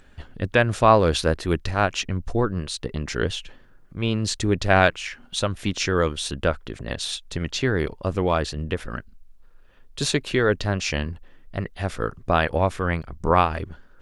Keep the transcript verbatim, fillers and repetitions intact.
It then follows that to attach importance to interest means to attach some feature of seductiveness to material otherwise indifferent. To secure attention and effort by offering a bribe